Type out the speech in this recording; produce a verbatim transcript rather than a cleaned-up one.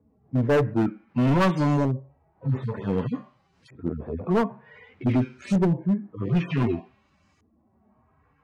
il va être de moins en moins concentré en rien, c'est que le matériau commun, et de plus en plus riche en eau.